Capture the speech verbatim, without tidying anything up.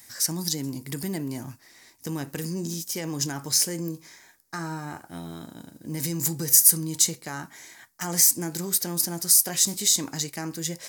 Samozřejmě, kdo by neměl. Je to moje první dítě, možná poslední a uh, nevím vůbec, co mě čeká, ale na druhou stranu se na to strašně těším a říkám to, že